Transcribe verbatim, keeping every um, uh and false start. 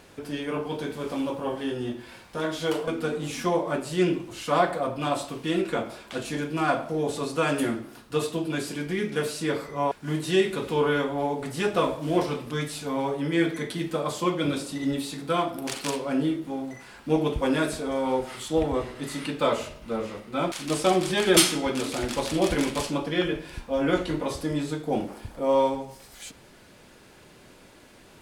И работает в этом направлении. Также это еще один шаг, одна ступенька, очередная по созданию доступной среды для всех людей, которые где-то, может быть, имеют какие-то особенности и не всегда вот, они могут понять слово этикетаж даже. Да? На самом деле сегодня с вами посмотрим и посмотрели легким простым языком.